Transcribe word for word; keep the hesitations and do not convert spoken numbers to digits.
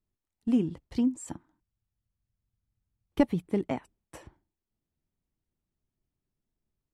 Lillprinsen. Kapitel ett.